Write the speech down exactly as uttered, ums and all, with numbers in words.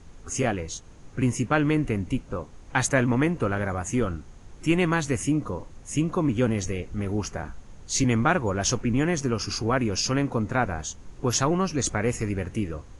sociales, principalmente en TikTok. Hasta el momento la grabación tiene más de cinco millones de me gusta. Sin embargo, las opiniones de los usuarios son encontradas, pues a unos les parece divertido,